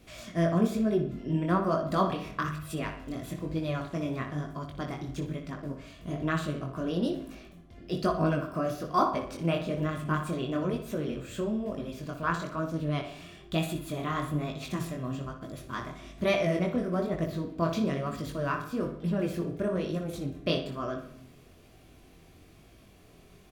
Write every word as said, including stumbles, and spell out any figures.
E, oni su imali mnogo dobrih akcija sakupljanja i otklanjanja e, otpada i đubreta u e, našoj okolini. I to onog koje su opet neki od nas bacili na ulicu ili u šumu, ili su to flaše, konzerve, kesice razne i šta sve može u otpad da spada. Pre e, nekoliko godina kad su počinjali uopšte svoju akciju, imali su u prvoj, ja mislim, pet volonterskih